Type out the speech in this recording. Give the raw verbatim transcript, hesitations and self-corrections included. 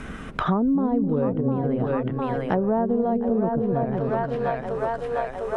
Upon my word, Amelia, I rather like the look of her.